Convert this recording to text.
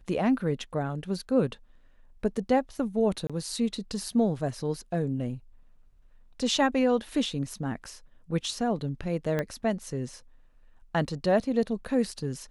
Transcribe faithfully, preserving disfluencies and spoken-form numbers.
The anchorage ground was good, but the depth of water was suited to small vessels only, to shabby old fishing smacks, which seldom paid their expenses, and to dirty little coasters